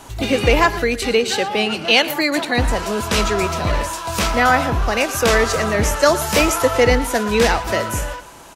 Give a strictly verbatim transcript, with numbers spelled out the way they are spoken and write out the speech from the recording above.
because they have free two-day shipping and free returns at most major retailers. Now I have plenty of storage and there's still space to fit in some new outfits.